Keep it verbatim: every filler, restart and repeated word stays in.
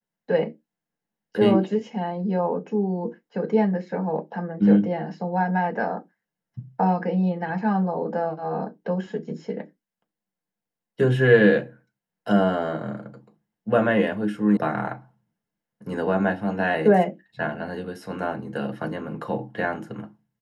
对，可以，就之前有住酒店的时候，他们酒嗯，店送外卖的，呃，给你拿上楼的都是机器人。就是呃，外卖员会输入把你的外卖放在机器对，人上，然后他就会送到你的房间门口，这样子吗？